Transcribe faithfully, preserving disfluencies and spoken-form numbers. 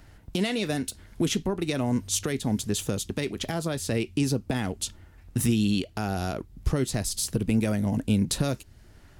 In any event, we should probably get on straight on to this first debate, which, as I say, is about the uh, protests that have been going on in Turkey.